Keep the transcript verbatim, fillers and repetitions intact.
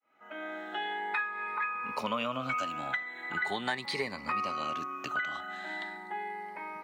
この世の中にもこんなに綺麗な涙があるってこと